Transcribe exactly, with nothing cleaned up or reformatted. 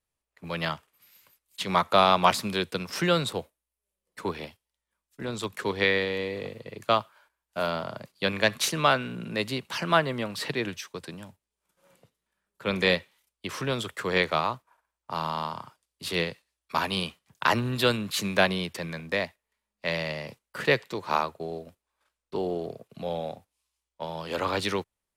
그 뭐냐 지금 아까 말씀드렸던 훈련소 교회, 훈련소 교회가 어, 연간 칠만 내지 팔만여 명 세례를 주거든요. 그런데 이 훈련소 교회가 아, 이제 많이 안전 진단이 됐는데 에, 크랙도 가고 또 뭐 어, 여러 가지로